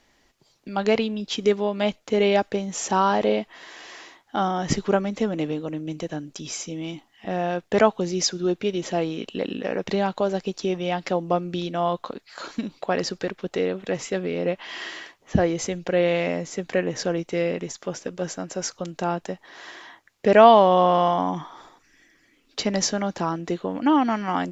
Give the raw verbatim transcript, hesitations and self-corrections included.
Magari mi ci devo mettere a pensare, uh, sicuramente me ne vengono in mente tantissimi. Eh, però così su due piedi, sai, l- l- la prima cosa che chiedi anche a un bambino, co- quale superpotere vorresti avere, sai, è sempre, sempre le solite risposte abbastanza scontate. Però ce ne sono tanti. com- No, no, no,